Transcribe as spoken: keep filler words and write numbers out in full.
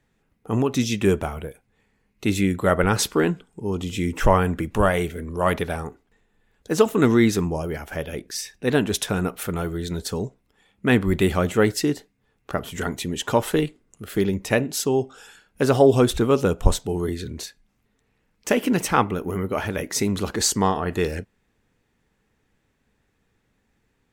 And what did you do about it? Did you grab an aspirin, or did you try and be brave and ride it out? There's often a reason why we have headaches. They don't just turn up for no reason at all. Maybe we're dehydrated, perhaps we drank too much coffee, we're feeling tense, or there's a whole host of other possible reasons. Taking a tablet when we've got a headache seems like a smart idea.